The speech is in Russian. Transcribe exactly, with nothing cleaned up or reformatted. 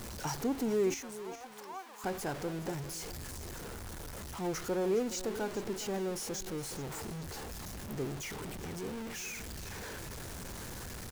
А тут ее еще хотят отдать. А уж королевич-то как опечалился, что и слов нет. Да ничего не поделаешь.